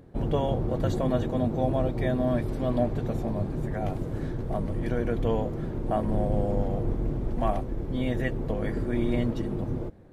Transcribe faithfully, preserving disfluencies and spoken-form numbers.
と私と同じこのごじゅう系の エス が乗ってたそうなんですが、あのいろいろとあの、まあ、にエーゼットエフイー エンジンの